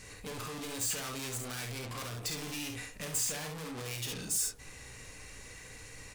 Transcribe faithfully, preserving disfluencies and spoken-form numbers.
including Australia's lagging productivity and stagnant wages.